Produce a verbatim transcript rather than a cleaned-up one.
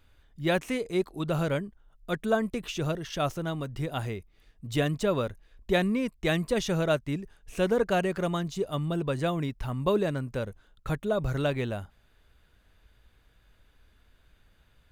याचे एक उदाहरण अटलांटिक शहर शासनामध्ये आहे, ज्यांच्यावर त्यांनी त्यांच्या शहरातील सदर कार्यक्रमांची अंमलबजावणी थांबवल्यानंतर खटला भरला गेला.